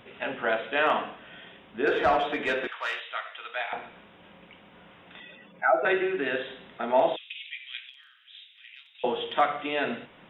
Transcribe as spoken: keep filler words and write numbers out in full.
and press down. This helps to get the clay stuck to the bath. As I do this, I'm also keeping my arms, my elbows tucked in